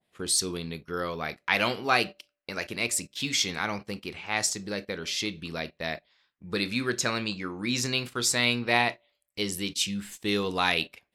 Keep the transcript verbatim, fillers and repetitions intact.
pursuing the girl. Like, I don't like, and like in execution, I don't think it has to be like that or should be like that. But if you were telling me your reasoning for saying that is that you feel like